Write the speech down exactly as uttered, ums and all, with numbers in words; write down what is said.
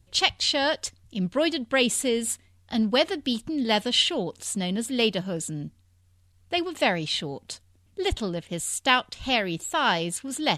checked shirt, embroidered braces, and weather-beaten leather shorts known as lederhosen. They were very short. Little of his stout, hairy thighs was left